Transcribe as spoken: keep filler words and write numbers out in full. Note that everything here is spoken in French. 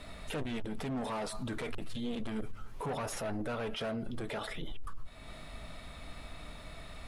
Cadet de Teimuraz de Kakheti et de Khorasan d'Aredjan de Kartli.